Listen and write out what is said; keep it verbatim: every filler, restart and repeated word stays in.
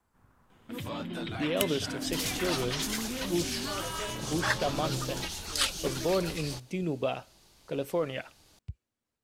The eldest of six children, Bush Bustamante, was born in Dinuba, California.